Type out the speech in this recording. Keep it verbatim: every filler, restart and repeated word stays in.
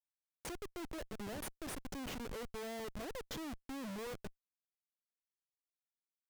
Typically, in that presentation overall, I want to do more